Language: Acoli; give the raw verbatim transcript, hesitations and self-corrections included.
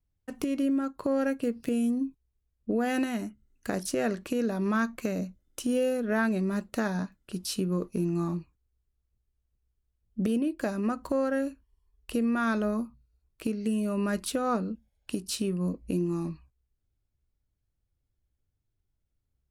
Matidi ma kore ki piny wene kacel ki lamake tye rangi matar kicibo i ngom. Binika ma kore ki malo kilingo macol kicibo i ngom.